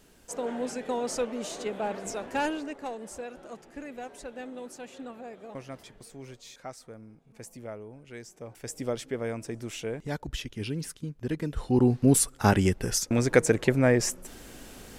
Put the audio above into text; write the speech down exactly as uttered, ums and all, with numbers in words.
Z tą muzyką osobiście bardzo. Każdy koncert odkrywa przede mną coś nowego. Można się posłużyć hasłem festiwalu, że jest to festiwal śpiewającej duszy. Jakub Siekierzyński, dyrygent chóru Mus Arietes. Muzyka cerkiewna jest